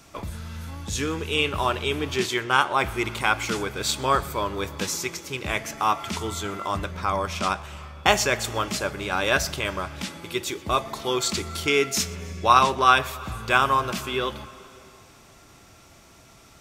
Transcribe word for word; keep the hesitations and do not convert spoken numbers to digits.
Zoom in on images you're not likely to capture with a smartphone with the sixteen X optical zoom on the PowerShot S X one seventy I S camera. It gets you up close to kids, wildlife, down on the field.